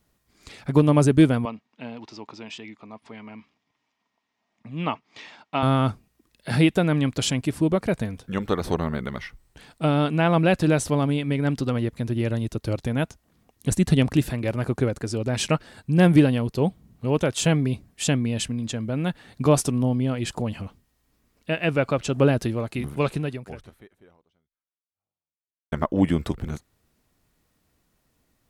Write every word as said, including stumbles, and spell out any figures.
Hát gondolom azért bőven van uh, utazóközönségük a nap folyamán. Na, uh, héten nem nyomta senki fullba kretént? Nyomtad, a szóra nem érdemes. Uh, nálam lehet, hogy lesz valami, még nem tudom egyébként, hogy ér annyit a történet. Ezt itt hagyom cliffhangernek a következő adásra. Nem villanyautó, jó? Tehát semmi, semmi ilyesmi nincsen benne. Gasztronómia és konyha. E- ebben kapcsolatban lehet, hogy valaki, valaki nagyon kretént. Nem, már úgy untuk, mint az...